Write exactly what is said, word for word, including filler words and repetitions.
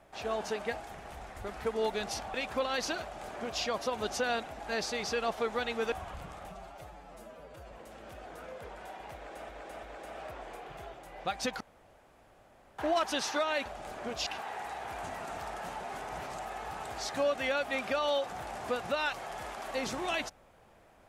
Charlton get from Kermorgant, an equaliser. Good shot on the turn. There, Season off and running with it. Back to. What a strike! Good. Scored the opening goal, but that is right.